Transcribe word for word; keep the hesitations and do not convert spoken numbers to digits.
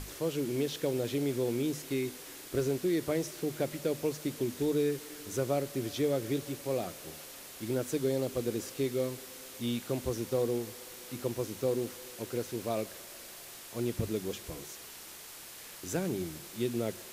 Tworzył i mieszkał na ziemi wołomińskiej, prezentuje Państwu kapitał polskiej kultury zawarty w dziełach wielkich Polaków, Ignacego Jana Paderewskiego i kompozytorów, i kompozytorów okresu walk o niepodległość Polski. Zanim jednak